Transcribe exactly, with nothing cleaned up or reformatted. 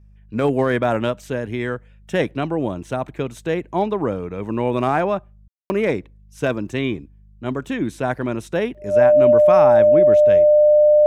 No worry about an upset here. Take number one, South Dakota State, on the road over Northern Iowa, twenty-eight seventeen. Number two, Sacramento State, is at number five, Weber State.